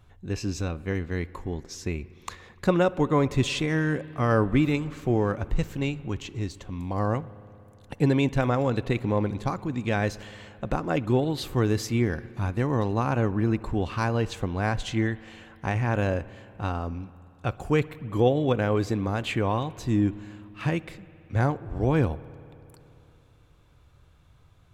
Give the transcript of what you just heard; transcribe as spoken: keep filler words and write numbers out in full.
This is uh, very, very cool to see. Coming up, we're going to share our reading for Epiphany, which is tomorrow. In the meantime, I wanted to take a moment and talk with you guys about my goals for this year. Uh, there were a lot of really cool highlights from last year. I had a um, a quick goal when I was in Montreal to hike Mount Royal.